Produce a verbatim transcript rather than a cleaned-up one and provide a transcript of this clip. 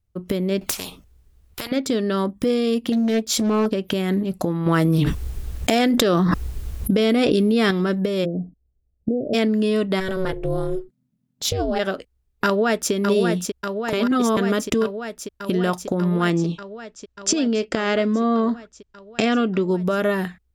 Peneti, Peneti onongo pe ki ngec mo keken i kom mwanyi ento bene iniang maber ni en ngeo dano madwong ci oweko awace ni enongo matut i lok kom mwanyi ci inge kare mo en odugu bota